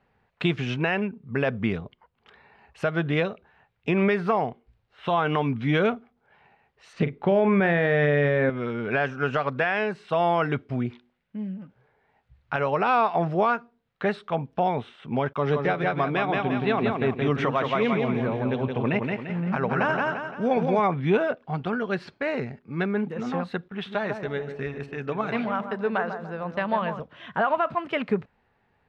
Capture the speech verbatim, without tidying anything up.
Kif jnen blabir. Ça veut dire, une maison sans un homme vieux, c'est comme euh, la, le jardin sans le puits. Mmh. Alors là, on voit qu'est-ce qu'on pense. Moi, quand j'étais avec, avec ma mère en Tunisie, on a fait Yul Shorashim, on est retourné. Mmh. Alors là, où on voit un vieux, on donne le respect. Mais maintenant, c'est plus ça, et c'est dommage. C'est dommage, vous avez entièrement raison. Alors, on va prendre quelques